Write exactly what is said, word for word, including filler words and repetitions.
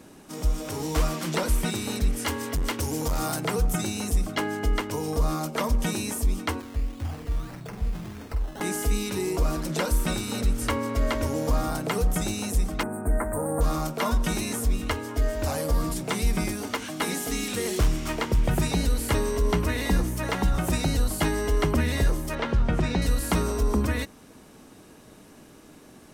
Oh, I just feel it. Oh, I notice it. Oh, I come kiss me. This feeling, oh, I just feel it. Oh, I notice it. Oh, I come kiss me. I want to give you this feeling. Feel so real. Feel so real. Feel so real.